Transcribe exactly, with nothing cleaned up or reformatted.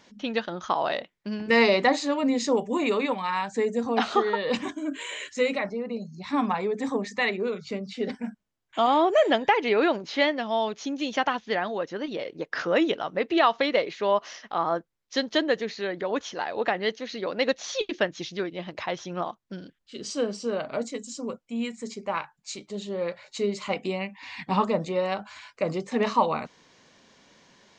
听着很好哎，嗯，对，但是问题是我不会游泳啊，所以最后是，所以感觉有点遗憾吧，因为最后我是带着游泳圈去的。哦，那能带着游泳圈，然后亲近一下大自然，我觉得也也可以了，没必要非得说，呃，真真的就是游起来，我感觉就是有那个气氛，其实就已经很开心了。嗯是是是，而且这是我第一次去大去，就是去海边，然后感觉感觉特别好玩。